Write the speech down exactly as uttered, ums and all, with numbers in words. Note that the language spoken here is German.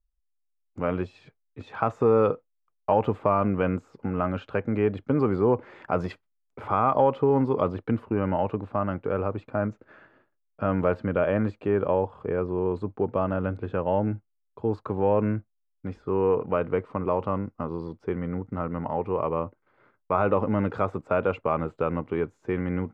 weil ich, ich hasse Autofahren, wenn es um lange Strecken geht. Ich bin sowieso, also ich fahre Auto und so, also ich bin früher immer Auto gefahren, aktuell habe ich keins, ähm, weil es mir da ähnlich geht, auch eher so suburbaner ländlicher Raum groß geworden, nicht so weit weg von Lautern, also so zehn Minuten halt mit dem Auto, aber war halt auch immer eine krasse Zeitersparnis dann, ob du jetzt zehn Minuten